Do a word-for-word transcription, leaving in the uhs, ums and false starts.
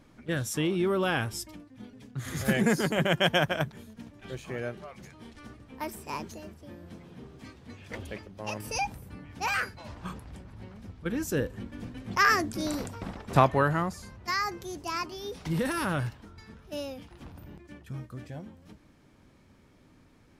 Yeah, see? You were last. Thanks. Appreciate it. What's that, Dizzy? I'll take the bomb. Yeah. What is it? Doggy. Top warehouse? Doggy, Daddy. Yeah. Here. Do you want to go jump?